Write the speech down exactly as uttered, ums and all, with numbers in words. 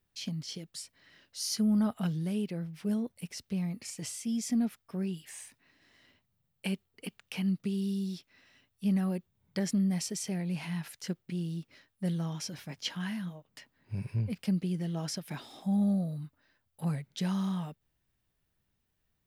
relationships, sooner or later, will experience a season of grief. It it can be, you know, it doesn't necessarily have to be the loss of a child. Mm-hmm. It can be the loss of a home or a job.